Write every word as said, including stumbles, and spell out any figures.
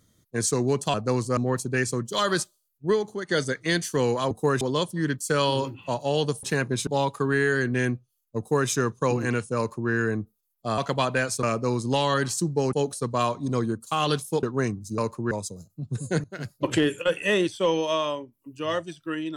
And so we'll talk about those uh, more today. So Jarvis, real quick as an intro, I, of course, would love for you to tell uh, all the championship ball career and then, of course, your pro N F L career and uh, talk about that. So uh, those large Super Bowl folks about, you know, your college football rings, your career also have. Okay. Uh, hey, so uh, Jarvis Green.